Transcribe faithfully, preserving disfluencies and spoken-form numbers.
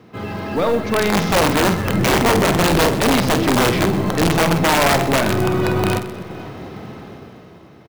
Well-trained soldiers able to handle any situation in some far-off land.